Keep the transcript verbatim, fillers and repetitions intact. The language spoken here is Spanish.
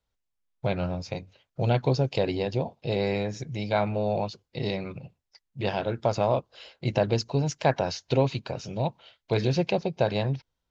Bueno, no sé. Una cosa que haría yo es, digamos, em, viajar al pasado y tal vez cosas catastróficas, ¿no? Pues yo sé que afectarían